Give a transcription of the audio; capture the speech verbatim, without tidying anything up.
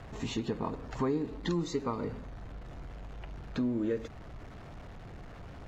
fichier qui apparaît. Vous voyez, tout c'est pareil. Tout, il y a tout.